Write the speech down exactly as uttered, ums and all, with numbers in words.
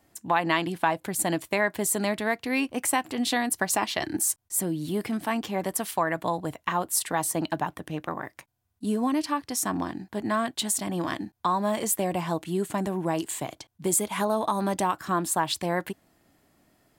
why ninety-five percent of therapists in their directory accept insurance for sessions, so you can find care that's affordable without stressing about the paperwork. You want to talk to someone, but not just anyone. Alma is there to help you find the right fit. Visit hello alma dot com slash therapy.